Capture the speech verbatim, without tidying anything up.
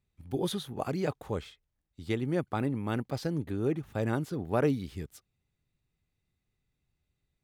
بہٕ اوسُس واریاہ خوش ییٚلہ مےٚ پنٕنۍ من پسند گٲڑۍ فاینانسہٕ ورٲیی ہیٔژ۔